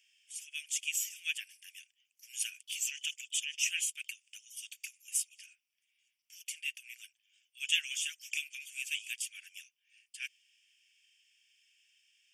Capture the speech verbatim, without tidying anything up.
서방 측이 수용하지 않는다면 군사, 기술적 조치를 취할 수밖에 없다고 거듭 경고했습니다. 푸틴 대통령은 어제 러시아 국영방송에서 이같이 말하며 자